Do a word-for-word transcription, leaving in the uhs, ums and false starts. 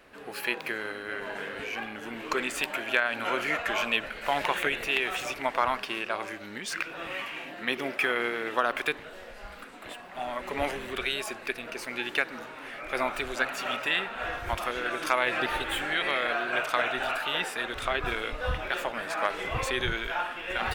au fait que je ne vous me connaissez que via une revue que je n'ai pas encore feuilletée physiquement parlant, qui est la revue Muscle. Mais donc euh, voilà, peut-être en, comment vous voudriez, c'est peut-être une question délicate, présenter vos activités entre le travail d'écriture, le travail d'éditrice et le travail de performance, quoi. Essayer de faire un